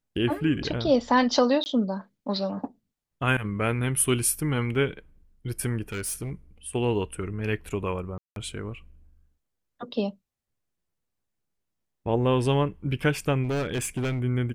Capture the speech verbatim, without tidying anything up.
Aa, Keyifliydi çok ya. iyi. Sen çalıyorsun da o zaman. Aynen, ben hem solistim hem de ritim gitaristim. Solo da atıyorum. Elektro da var, bende her şey var. Çok iyi. Vallahi o zaman birkaç tane daha eskiden dinledik